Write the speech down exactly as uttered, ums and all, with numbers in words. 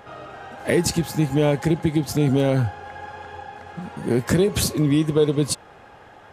AIDS gibt's nicht mehr, Grippe gibt's nicht mehr, Krebs in jeder Beziehung.